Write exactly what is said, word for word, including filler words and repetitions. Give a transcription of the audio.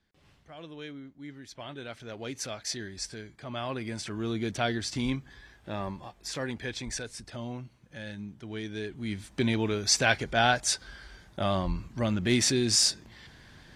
Proud of the way we, we've responded after that White Sox series to come out against a really good Tigers team. Um, starting pitching sets the tone, and the way that we've been able to stack at bats, um, run the bases.